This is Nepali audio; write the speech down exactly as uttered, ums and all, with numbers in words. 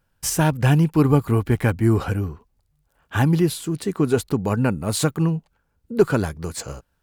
सावधानीपूर्वक रोपेका बिउहरू हामीले सोचेको जस्तो बढ्न नसक्नु दुःखलाग्दो छ।